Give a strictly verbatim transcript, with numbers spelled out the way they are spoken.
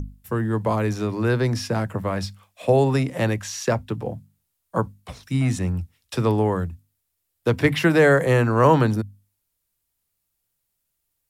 for your bodies as a living sacrifice, holy and acceptable, or pleasing to the Lord. The picture there in Romans,